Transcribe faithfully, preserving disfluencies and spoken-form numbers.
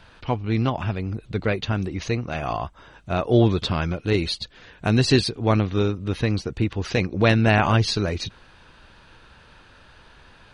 probably not having the great time that you think they are, uh, all the time at least. And this is one of the, the things that people think when they're isolated.